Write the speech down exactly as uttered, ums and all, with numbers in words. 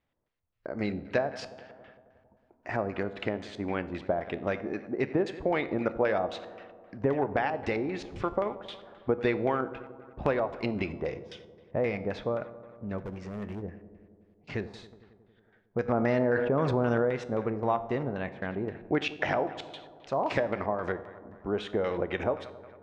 I mean, that's, hell, he goes to Kansas City, wins, he's back in. Like, at this point in the playoffs, there were bad days for folks, but they weren't playoff ending days. Hey, and guess what? Nobody's in it either. Because with my man Eric Jones winning the race, nobody's locked into the next round either. Which helps. It's awesome. Kevin Harvick, Briscoe, like it helps